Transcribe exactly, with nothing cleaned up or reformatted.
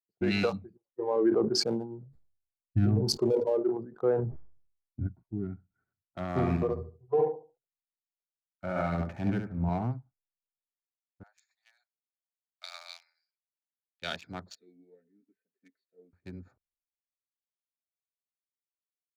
Deswegen dachte ich, ich gehe mal wieder ein bisschen in in Ja. instrumentale Musik rein. Ja, cool. Ähm Äh, Kendrick Lamar. Ähm, ja, ich mag so lyrische Texte auf jeden F